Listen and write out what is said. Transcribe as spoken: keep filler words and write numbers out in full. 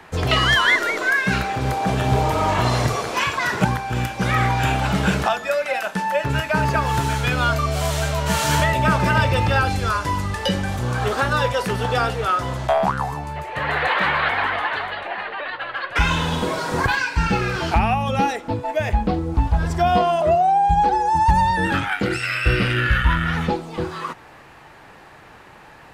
好丢脸了！哎，这是刚刚笑我的妹妹吗？妹妹，你刚有看到一个人掉下去吗？有看到一个叔叔掉下去吗？好，来，预备 ，Let's go！